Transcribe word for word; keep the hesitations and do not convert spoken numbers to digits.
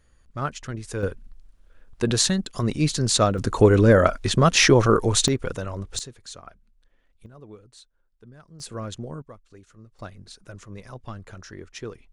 March twenty-third. The descent on the eastern side of the Cordillera is much shorter or steeper than on the Pacific side. In other words, the mountains rise more abruptly from the plains than from the alpine country of Chile.